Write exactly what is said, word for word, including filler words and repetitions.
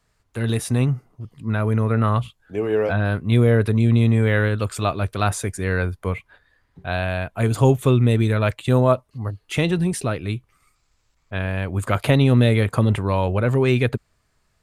they're listening. Now we know they're not. New era. Uh, new era. The new, new, new era looks a lot like the last six eras. But uh, I was hopeful maybe they're like, you know what? We're changing things slightly. Uh, we've got Kenny Omega coming to Raw. Whatever way you get the